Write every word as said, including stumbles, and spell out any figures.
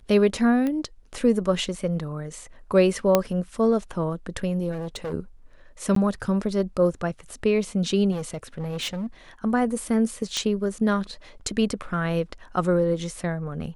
They returned through the bushes indoors, Grace walking full of thought between the other two, somewhat comforted both by Fitzbierce's ingenious explanation and by the sense that she was not to be deprived of a religious ceremony.